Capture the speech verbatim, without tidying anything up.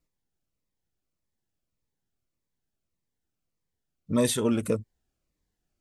ماشي قول لي كده.